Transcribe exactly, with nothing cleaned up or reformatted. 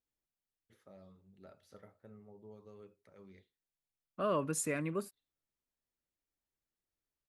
فلا بصراحة كان الموضوع ضاغط أوي يعني. اه بس يعني بص،